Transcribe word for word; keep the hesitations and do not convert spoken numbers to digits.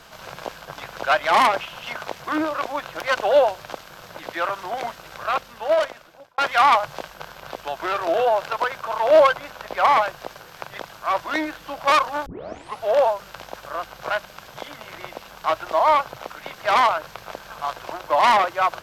Из горящих вырвусь рядов и вернусь в родной звукоряд, чтобы розовой крови связь и травы сухору звон распростились, одна скрипясь, а другая